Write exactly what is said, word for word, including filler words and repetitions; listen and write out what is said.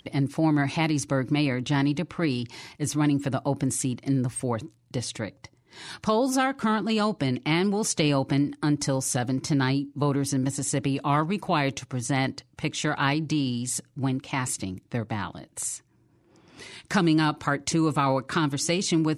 And former Hattiesburg Mayor Johnny Dupree is running for the open seat in the fourth District. Polls are currently open and will stay open until seven tonight. Voters in Mississippi are required to present picture I Ds when casting their ballots. Coming up, part two of our conversation with